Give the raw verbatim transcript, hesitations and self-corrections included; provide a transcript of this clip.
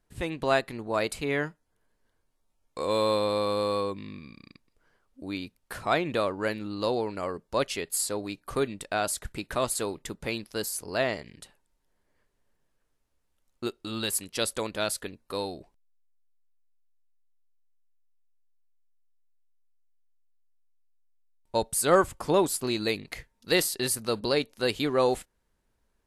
thing black and white here. Um, we kinda ran low on our budget, so we couldn't ask Picasso to paint this land. L- listen, just don't ask and go. Observe closely, Link. This is the blade the hero